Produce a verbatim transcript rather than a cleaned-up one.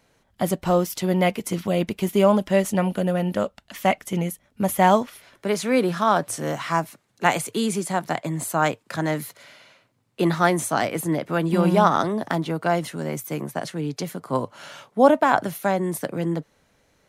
as opposed to a negative way, because the only person I'm going to end up affecting is myself. But it's really hard to have, like, it's easy to have that insight kind of in hindsight, isn't it? But when you're mm. young and you're going through all those things, that's really difficult. What about the friends that were in the